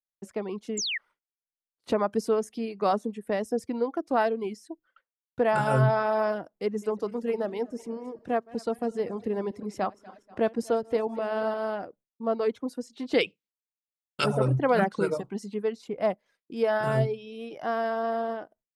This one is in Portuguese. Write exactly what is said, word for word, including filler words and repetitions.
basicamente chamar pessoas que gostam de festas, que nunca atuaram nisso, Aham. pra eles dão todo um treinamento, assim, pra pessoa fazer um treinamento inicial, pra pessoa ter uma uma noite como se fosse D-J. Mas não pra Aham. Ah, trabalhar que com isso, é legal. pra se divertir. É. E Aham. aí, a